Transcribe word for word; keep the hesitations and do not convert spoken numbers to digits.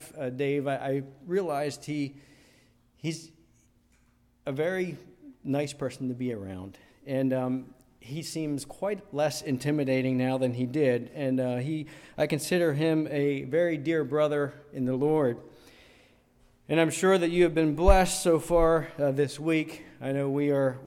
uh, Dave, I, I realized he he's a very nice person to be around. And um, he seems quite less intimidating now than he did. And uh, he, I consider him a very dear brother in the Lord. And I'm sure that you have been blessed so far uh, this week. I know we are